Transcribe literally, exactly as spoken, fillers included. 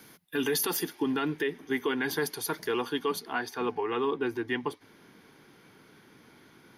El resto circundante, rico en restos arqueológicos, ha estado poblado desde tiempos prehistóricos.